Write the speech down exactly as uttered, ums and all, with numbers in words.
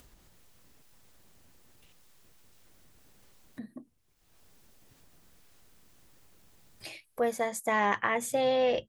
Pues hasta hace